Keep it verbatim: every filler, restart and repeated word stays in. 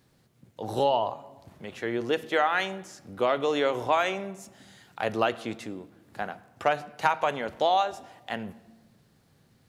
Gha. Make sure you lift your eyes, gargle your ghains. I'd like you to kind of press, tap on your thaws and